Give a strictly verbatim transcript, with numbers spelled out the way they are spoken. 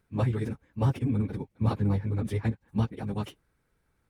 ꯃꯍꯩꯔꯣꯏ ꯑꯗꯨꯅ ꯃꯍꯥꯛꯀꯤ ꯏꯃꯨꯡ ꯃꯅꯨꯡ ꯑꯗꯨꯕꯨ ꯃꯍꯥꯛꯅ ꯅꯨꯡꯉꯥꯏꯍꯟꯕ ꯉꯝꯗ꯭ꯔꯦ ꯍꯥꯏꯅ ꯃꯍꯥꯛꯅ ꯌꯥꯝꯅ ꯋꯥꯈꯤ꯫